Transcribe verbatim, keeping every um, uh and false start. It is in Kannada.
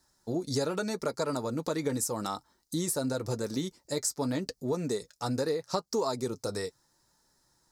ಎರಡನೇ ಪ್ರಕರಣವನ್ನು ಪರಿಗಣಿಸೋಣ. ಈ ಸಂದರ್ಭದಲ್ಲಿ ಎಕ್ಸ್ಪೊನೆಂಟ್ ಒಂದೇ ಅಂದರೆ ಹತ್ತು ಆಗಿರುತ್ತದೆ.